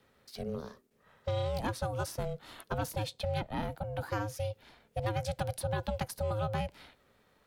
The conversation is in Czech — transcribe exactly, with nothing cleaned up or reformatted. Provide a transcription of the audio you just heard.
s tímhle. Já souhlasím. A vlastně ještě mě jako dochází jedna věc, že to, co by na tom textu mohlo být,